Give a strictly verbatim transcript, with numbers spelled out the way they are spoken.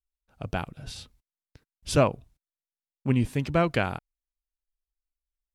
about us. So, when you think about God,